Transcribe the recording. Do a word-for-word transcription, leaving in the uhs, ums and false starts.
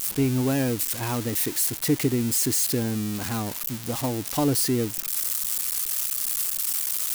being aware of how they fix the ticketing system, how the whole policy of